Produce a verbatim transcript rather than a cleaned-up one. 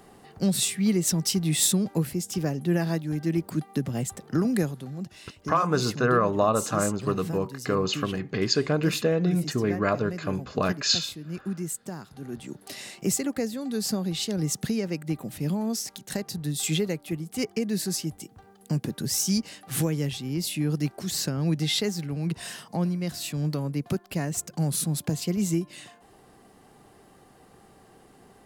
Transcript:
On suit les sentiers du son au Festival de la radio et de l'écoute de Brest, Longueur d'onde. The problem is that there are a lot of times where the book goes from a basic understanding to a rather complex. Et c'est l'occasion de s'enrichir l'esprit avec des conférences qui traitent de sujets d'actualité et de société. On peut aussi voyager sur des coussins ou des chaises longues en immersion dans des podcasts en son spatialisé